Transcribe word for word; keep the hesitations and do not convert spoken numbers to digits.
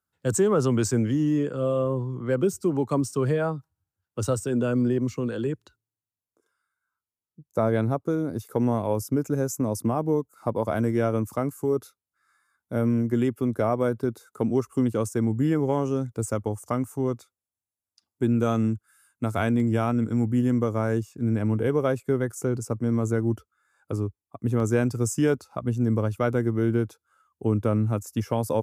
Erzähl mal so ein bisschen, wie, äh wer bist du? Wo kommst du her? Was hast du in deinem Leben schon erlebt? Darian Happel, ich komme aus Mittelhessen, aus Marburg, habe auch einige Jahre in Frankfurt ähm, gelebt und gearbeitet, komme ursprünglich aus der Immobilienbranche, deshalb auch Frankfurt. Bin dann nach einigen Jahren im Immobilienbereich in den M und A-Bereich gewechselt. Das hat mir immer sehr gut, also hat mich immer sehr interessiert, habe mich in dem Bereich weitergebildet und dann hat sich die Chance